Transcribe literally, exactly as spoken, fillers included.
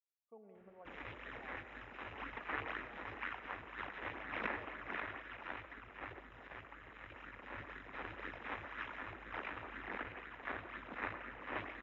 พรุ่งนี้มันวันหยุด